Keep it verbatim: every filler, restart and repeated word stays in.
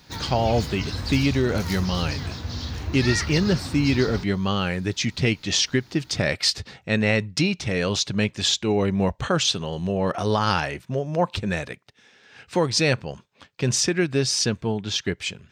called the theater of your mind. It is in the theater of your mind that you take descriptive text and add details to make the story more personal, more alive, more, more kinetic. For example, consider this simple description.